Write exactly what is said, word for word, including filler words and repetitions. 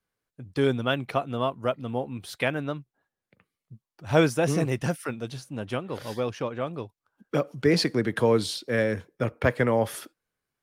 doing them in, cutting them up, ripping them open, skinning them. How is this mm. any different? They're just in a jungle, a well-shot jungle. Well, basically because uh, they're picking off